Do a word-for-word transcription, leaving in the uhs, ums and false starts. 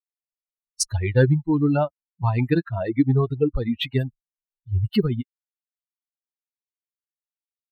Sky diving പോലുള്ള ഭയങ്കര കായിക വിനോദങ്ങൾ പരീക്ഷിക്കാൻ എനിക്ക് വയ്യ.